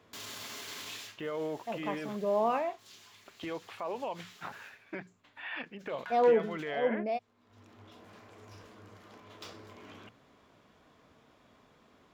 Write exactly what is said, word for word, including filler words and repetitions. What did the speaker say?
Que é o é que... o Caçador. Que eu falo o nome. Então, é tem o, a mulher... É o me...